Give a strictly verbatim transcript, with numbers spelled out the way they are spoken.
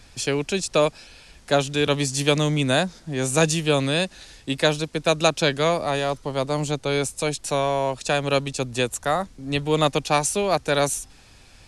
się uczyć, to każdy robi zdziwioną minę, jest zadziwiony i każdy pyta dlaczego, a ja odpowiadam, że to jest coś, co chciałem robić od dziecka. Nie było na to czasu, a teraz